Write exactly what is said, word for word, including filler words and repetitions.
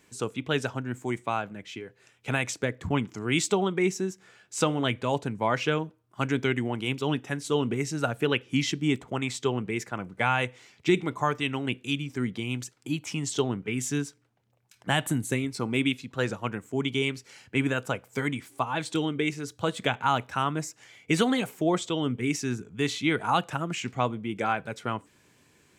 So if he plays one hundred forty-five next year, can I expect twenty-three stolen bases? Someone like Dalton Varsho, one hundred thirty-one games, only ten stolen bases. I feel like he should be a twenty stolen base kind of guy. Jake McCarthy in only eighty-three games, eighteen stolen bases. That's insane. So maybe if he plays one hundred forty games, maybe that's like thirty-five stolen bases. Plus you got Alek Thomas. He's only at four stolen bases this year. Alek Thomas should probably be a guy that's around